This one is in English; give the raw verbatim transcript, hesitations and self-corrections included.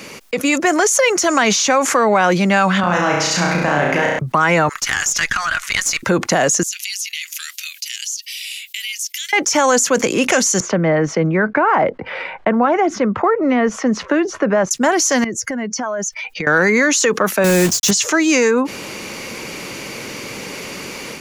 If you've been listening to my show for a while, you know how I like to talk about a gut biome test. I call it a fancy poop test. It's a fancy name for a poop test. And it's going to tell us what the ecosystem is in your gut. And why that's important is since food's the best medicine, it's going to tell us, here are your superfoods just for you.